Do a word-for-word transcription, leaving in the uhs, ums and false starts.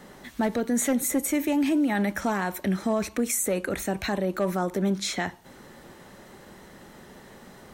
Mae bod yn sensitif i anghenion y claf yn holl bwysig wrth ddarparu gofal dementia.